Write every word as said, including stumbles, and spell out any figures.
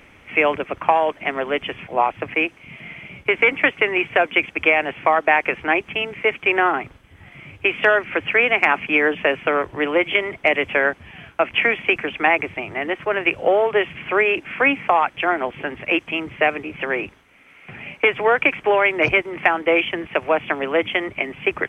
field of occult and religious philosophy. His interest in these subjects began as far back as nineteen fifty-nine. He served for three and a half years as the religion editor of Truth Seekers magazine, and it's one of the oldest free, free thought journals since eighteen seventy-three. His work exploring the hidden foundations of Western religion and secret